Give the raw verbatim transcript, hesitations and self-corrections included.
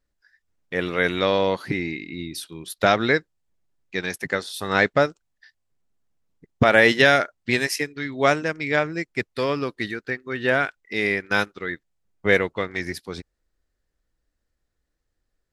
el reloj y, y sus tablets, que en este caso son iPad, para ella viene siendo igual de amigable que todo lo que yo tengo ya en Android, pero con mis dispositivos.